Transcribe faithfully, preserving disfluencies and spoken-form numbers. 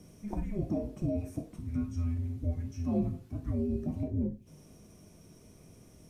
Riferivo tanto al fatto di leggere in lingua originale, proprio parlavo